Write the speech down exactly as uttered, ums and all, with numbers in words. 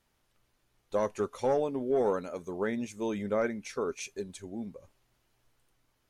Doctor Colin Warren of the Rangeville Uniting Church in Toowoomba.